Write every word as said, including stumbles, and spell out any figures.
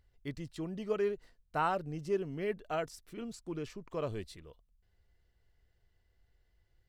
এটি চণ্ডীগড়ের তাঁর নিজের মেড আর্টস ফিল্ম স্কুলে শুট করা হয়েছিল।